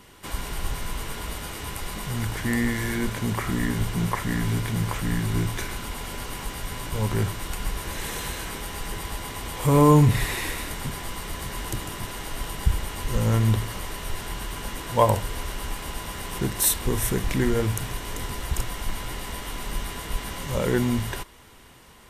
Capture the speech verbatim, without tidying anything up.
Increase it, increase it, increase it, increase it. Okay. Um, and wow, fits perfectly well. I didn't